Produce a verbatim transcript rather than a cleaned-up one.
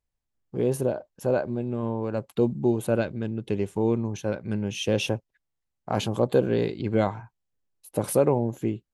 ويسرق، سرق منه لابتوب وسرق منه تليفون وسرق منه الشاشة عشان خاطر يبيعها، استخسرهم فيه.